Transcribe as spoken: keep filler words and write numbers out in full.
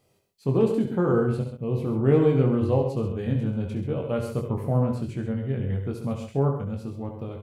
So those two curves, those are really the results of the engine that you built. That's the performance that you're going to get. You get this much torque, and this is what the